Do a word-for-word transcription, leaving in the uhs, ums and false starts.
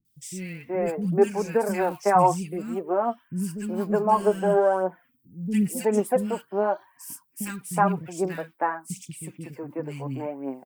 че ме поддържа тя още жива, за да мога да, да не се чувства само с един баща. Всички се отидоха от нея.